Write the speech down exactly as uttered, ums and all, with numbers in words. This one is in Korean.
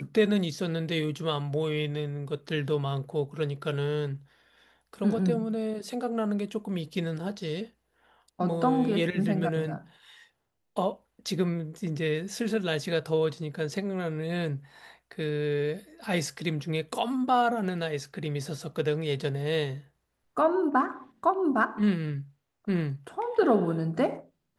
그때는 있었는데 요즘 안 보이는 것들도 많고 그러니까는 그런 응, 것 응. 때문에 생각나는 게 조금 있기는 하지. 어떤 뭐 게 예를 좀 들면은 생각나? 어 지금 이제 슬슬 날씨가 더워지니까 생각나는 그 아이스크림 중에 껌바라는 아이스크림이 있었었거든 예전에. 껌바? 껌바? 음, 음. 처음 들어보는데?